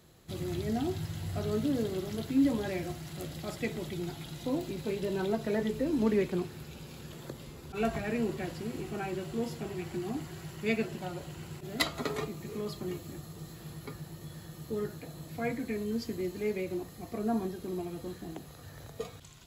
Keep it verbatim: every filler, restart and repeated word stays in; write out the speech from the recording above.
ஏன்னா அது வந்து ரொம்ப தீஞ்ச மாதிரி ஆகிடும் ஃபஸ்ட்டே போட்டிங்கன்னா. ஸோ இப்போ இதை நல்லா கிளறிட்டு மூடி வைக்கணும். நல்லா கிளறி விட்டாச்சு. இப்போ நான் இதை க்ளோஸ் பண்ணி வைக்கணும் வேகிறதுக்காக. இதை இப்படி க்ளோஸ் பண்ணி வைக்கிறேன். ஒரு ஃபைவ் டு டென் மினிட்ஸ் இது இதிலே வேகணும். அப்புறம் தான் மஞ்சள் தூள் மிளகாத்தூள் போடணும்.